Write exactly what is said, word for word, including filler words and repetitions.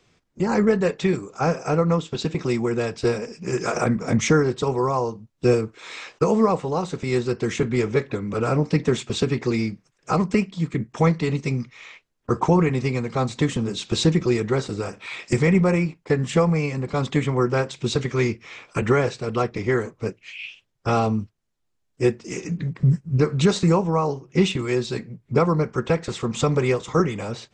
Yeah, I read that too. I, I don't know specifically where that's. Uh, I'm I'm sure it's overall the the overall philosophy is that there should be a victim, but I don't think there's specifically. I don't think you can point to anything or quote anything in the Constitution that specifically addresses that. If anybody can show me in the Constitution where that's specifically addressed, I'd like to hear it. But um, it, it the, just the overall issue is that government protects us from somebody else hurting us.